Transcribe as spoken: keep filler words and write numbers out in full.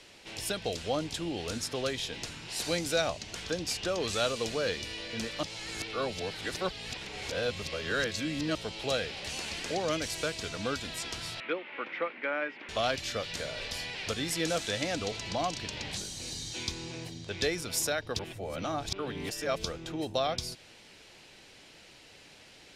Simple one-tool installation. Swings out, then stows out of the way in the for play or unexpected emergencies. Built for truck guys by truck guys, but easy enough to handle, mom could use it. The days of sacrifice for an oscar when you see out for a toolbox